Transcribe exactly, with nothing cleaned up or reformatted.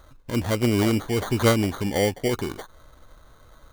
and having reinforcements arming from all quarters.